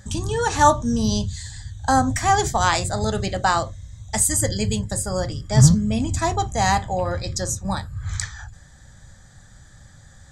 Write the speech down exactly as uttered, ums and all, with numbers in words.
Can you help me um, clarify a little bit about assisted living facility? There's mm-hmm. many type of that, or it's just one?